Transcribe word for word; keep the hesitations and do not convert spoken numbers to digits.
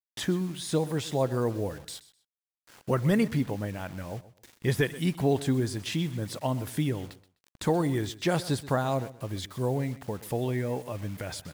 two Silver Slugger awards. What many people may not know is that equal to his achievements on the field, Torey is just as proud of his growing portfolio of investments.